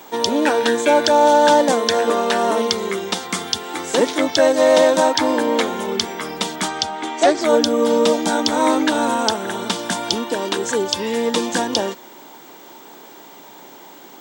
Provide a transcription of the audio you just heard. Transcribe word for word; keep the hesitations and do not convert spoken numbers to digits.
Ngingasakala baba wami sehlupheke kakhulu sekuzolunga mama Mdali sezwile ngithandayo